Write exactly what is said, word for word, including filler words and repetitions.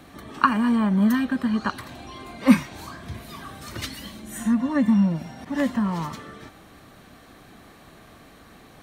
あ、いやいや、狙い方下手。すごい、でも取れた。